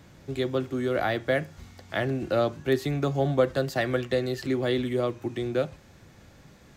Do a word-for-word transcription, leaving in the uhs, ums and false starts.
cable to your iPad and uh, pressing the home button simultaneously while you are putting the